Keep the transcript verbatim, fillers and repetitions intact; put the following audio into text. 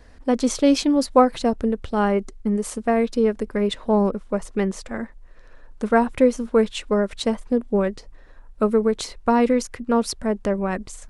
Legislation was worked up and applied in the severity of the Great Hall of Westminster, the rafters of which were of chestnut wood, over which spiders could not spread their webs.